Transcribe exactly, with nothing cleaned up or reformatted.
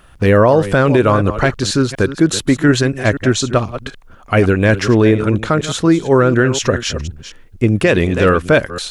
They are all founded on the practices that good speakers and actors adopt, either naturally and unconsciously or under instruction, in getting their effects.